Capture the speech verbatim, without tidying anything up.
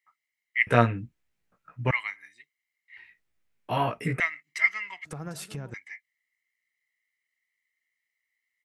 일단 뭐라고 해야 되지? 어 일단 작은 것부터 하나씩 해야 되는데.